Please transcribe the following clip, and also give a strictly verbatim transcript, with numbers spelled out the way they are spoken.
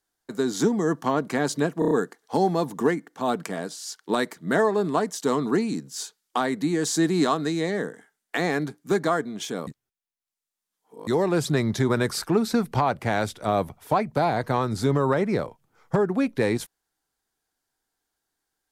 The Zoomer Podcast Network, home of great podcasts like Marilyn Lightstone Reads, Idea City on the Air, and The Garden Show. You're listening to an exclusive podcast of Fight Back on Zoomer Radio, heard weekdays